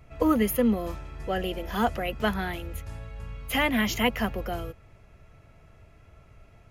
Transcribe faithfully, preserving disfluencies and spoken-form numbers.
All this and more, while leaving heartbreak behind. Turn hashtag couple goals.